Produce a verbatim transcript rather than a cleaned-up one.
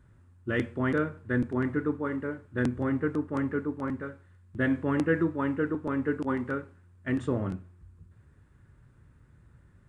like pointer, then pointer to pointer, then pointer to pointer to pointer, then pointer to pointer to pointer to pointer, and so on.